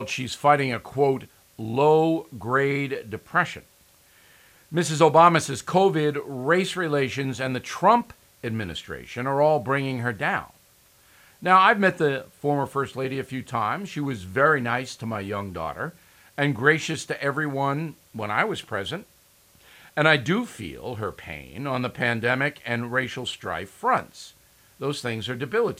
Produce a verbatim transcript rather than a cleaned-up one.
she's fighting a, quote, low-grade depression. Missus Obama says COVID, race relations, and the Trump administration are all bringing her down. Now, I've met the former First Lady a few times. She was very nice to my young daughter and gracious to everyone when I was present. And I do feel her pain on the pandemic and racial strife fronts. Those things are debilitating.